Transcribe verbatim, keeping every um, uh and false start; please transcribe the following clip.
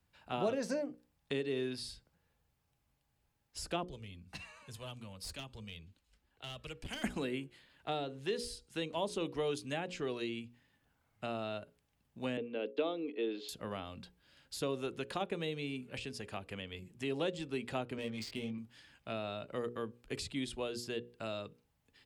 Uh, what is it? It is scopolamine is what I'm going, scopolamine. Uh, but apparently uh, this thing also grows naturally uh, when uh, dung is around. So the, the cockamamie, I shouldn't say cockamamie, the allegedly cockamamie scheme uh, or, or excuse was that uh,